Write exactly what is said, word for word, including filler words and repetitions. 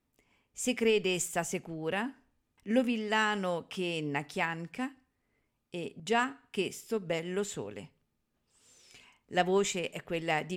se crede s'assicura, lo villano che n'acchianca e già che sto bello sole. La voce è quella di